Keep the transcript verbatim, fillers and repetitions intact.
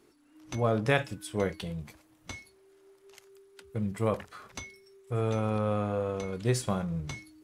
While that it's working, I'm gonna drop uh, this one.